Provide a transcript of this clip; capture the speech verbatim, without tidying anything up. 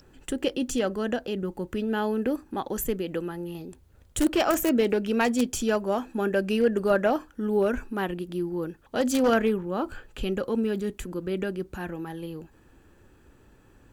Tuke itiyo godo e duoko piny mahundu ma osebedo mang'eny. Tuke osebedo gima ji tiyogo mondo giyud godo luor margi giwuon. Ojiwo riwruok kendo omiyo jotugo bedo gi paro maliw.